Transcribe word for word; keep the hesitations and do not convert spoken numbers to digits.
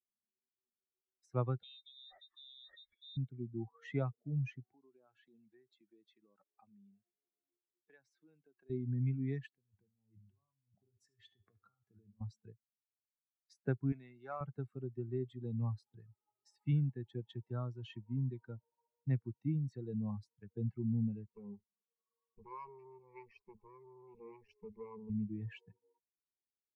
Slavă Sfântului Duh, și acum și pururea și în vecii vecilor. Amin. Prea Sfântă Treime, miluiește-ne pe noi, Doamne, curățește păcatele noastre. Stăpâne, iartă fără de legile noastre. Sfinte, cercetează și vindecă neputințele noastre pentru numele Tău. Doamne, miluiește, Doamne, miluiește, Doamne, miluiește.